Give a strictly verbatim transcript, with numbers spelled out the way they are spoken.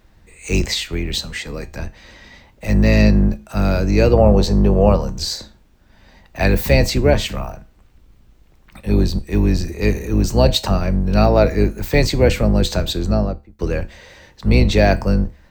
eighth Street or some shit like that. And then uh, the other one was in New Orleans at a fancy restaurant. It was it was it, it was lunchtime. Not a lot. Of, a fancy restaurant lunchtime, so there's not a lot of people there. It's me and Jacqueline,